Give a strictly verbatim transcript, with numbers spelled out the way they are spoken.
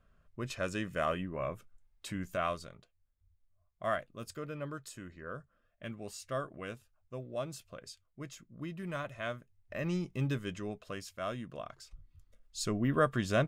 which has a value of two thousand. All right, let's go to number two here, and we'll start with the ones place, which we do not have any individual place value blocks. So we represent